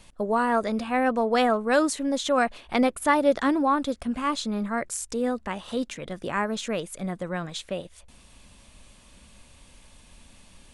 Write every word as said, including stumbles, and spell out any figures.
A wild and terrible wail rose from the shore and excited unwanted compassion in hearts steeled by hatred of the Irish race and of the Romish faith.